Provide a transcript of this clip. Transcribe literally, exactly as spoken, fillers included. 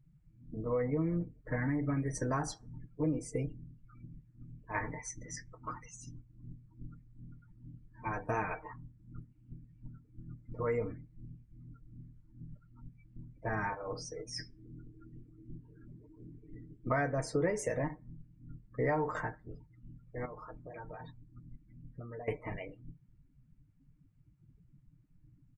Doyum turn on this last one is say ah that's this commodity ada doyum that also is بعد سوري سره په یو خط یو خط برابر لمړی تنه